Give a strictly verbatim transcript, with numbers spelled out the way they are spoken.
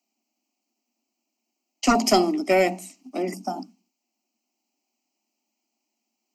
Çok tanıdık, evet. O yüzden.